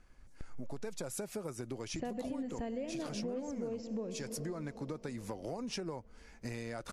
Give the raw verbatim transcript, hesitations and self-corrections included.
הוא כותב שהספר הזה דורש שיתווכחו איתו, שיתחשבנו ממנו, שיצביעו על נקודות העיוורון שלו,